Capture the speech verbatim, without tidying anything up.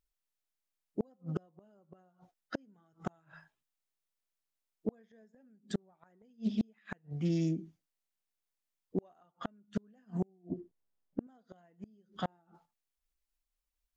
والضباب قماطه وجزمت عليه حدي وأقمت له مغاليق